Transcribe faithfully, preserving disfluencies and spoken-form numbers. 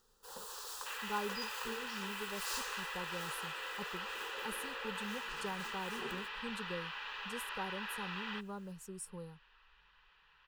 Guided tour ਨੂੰ ਵਿਵਸਥਿਤ ਕੀਤਾ ਗਿਆ ਸੀ, ਅਤੇ ਅਸੀਂ ਕੁੱਝ ਮੁੱਖ ਜਾਣਕਾਰੀ ਤੋਂ ਖੁੰਝ ਗਏ ਜਿਸ ਕਾਰਨ ਸਾਨੂੰ ਨੀਵਾਂ ਮਹਿਸੂਸ ਹੋਇਆ।